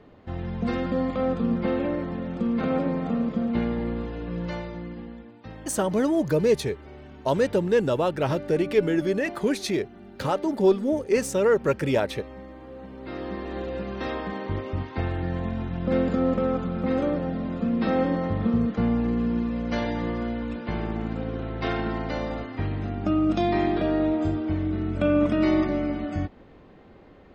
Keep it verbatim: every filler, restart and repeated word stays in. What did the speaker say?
સાંભળવું ગમે છે. અમે તમને નવા ગ્રાહક તરીકે મેળવીને ખુશ છીએ. ખાતું ખોલવું એ સરળ પ્રક્રિયા છે.